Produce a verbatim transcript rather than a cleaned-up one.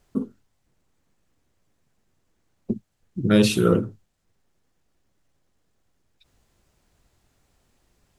ماشي يلا.